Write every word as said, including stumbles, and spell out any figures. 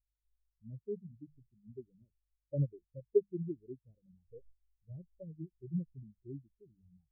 மசூதி இடிப்புக்கு முந்தைய நாள் தனது சர்ச்சைக்குரிய உரை காரணமாக வாஜ்பாய் பொதுமக்களின் கேள்விக்கு உள்ளானார்.